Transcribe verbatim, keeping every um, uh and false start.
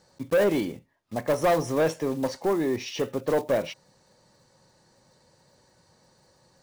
імперії наказав звести в Московію ще Петро І.